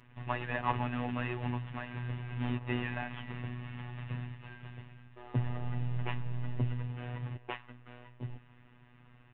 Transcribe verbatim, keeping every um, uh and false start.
olmayı ve abone olmayı unutmayın. İyi seyirler.